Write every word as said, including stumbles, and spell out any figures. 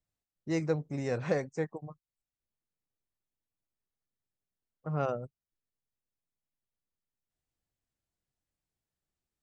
ये एकदम क्लियर है, अक्षय कुमार। हाँ